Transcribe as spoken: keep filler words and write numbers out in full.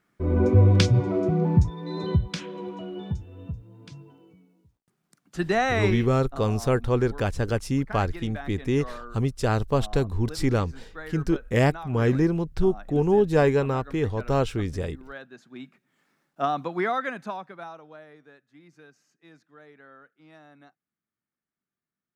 রবিবার কনসার্ট হলের কাছাকাছি পার্কিং পেতে আমি চারপাশটা ঘুরছিলাম, কিন্তু এক মাইলের মধ্যেও কোনো জায়গা না পেয়ে হতাশ হয়ে যাই।